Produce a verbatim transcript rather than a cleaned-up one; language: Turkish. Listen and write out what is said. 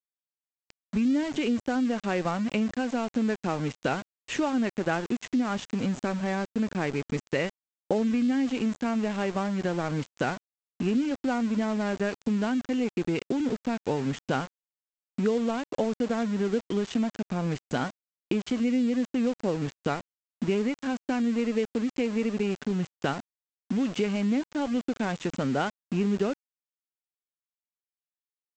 Binlerce insan ve hayvan enkaz altında kalmışsa, şu ana kadar üç bini aşkın insan hayatını kaybetmişse, on binlerce insan ve hayvan yaralanmışsa, yeni yapılan binalarda kumdan kale gibi un ufak olmuşsa, yollar ortadan yarılıp ulaşıma kapanmışsa, ilçelerin yarısı yok olmuşsa, devlet hastaneleri ve polis evleri bile yıkılmışsa, bu cehennem tablosu karşısında yirmi dört